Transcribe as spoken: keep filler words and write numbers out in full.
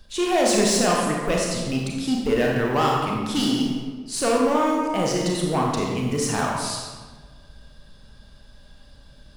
She has herself requested me to keep it under lock and key, so long as it is wanted in this house.